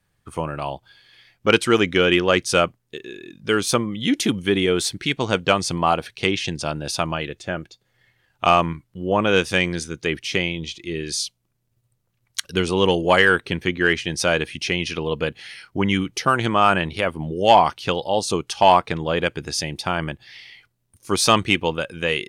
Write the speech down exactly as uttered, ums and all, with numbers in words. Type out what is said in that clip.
microphone and all. But it's really good. He lights up. There's some YouTube videos. Some people have done some modifications on this I might attempt. Um, one of the things that they've changed is there's a little wire configuration inside. If you change it a little bit, when you turn him on and have him walk, he'll also talk and light up at the same time. And for some people, that they